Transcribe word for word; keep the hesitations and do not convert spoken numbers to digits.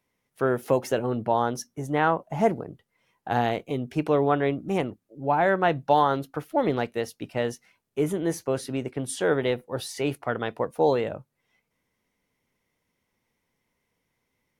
for folks that own bonds is now a headwind. Uh, and people are wondering, man, why are my bonds performing like this? Because isn't this supposed to be the conservative or safe part of my portfolio?